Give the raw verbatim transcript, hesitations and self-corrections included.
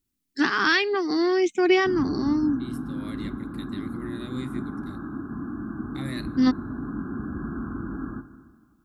Ay, no, historia no. Historia, porque tenemos que poner algo de dificultad. A ver, No.